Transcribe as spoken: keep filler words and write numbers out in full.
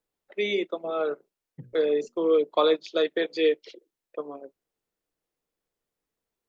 কি তোমার school college লাইফের যে তোমার